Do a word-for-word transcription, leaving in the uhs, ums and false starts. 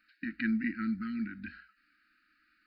it can be unbounded.